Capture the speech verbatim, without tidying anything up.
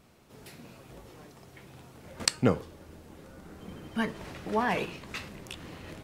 No. But why?